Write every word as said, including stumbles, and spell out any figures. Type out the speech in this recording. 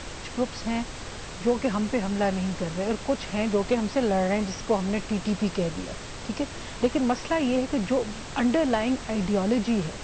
Groups हैं जो कि हम पे हमला नहीं कर रहे और कुछ हैं जो कि हमसे लड़ रहे हैं, जिसको हमने टी टी पी कह दिया, ठीक है। लेकिन मसला ये है कि जो अंडरलाइंग आइडियोलॉजी है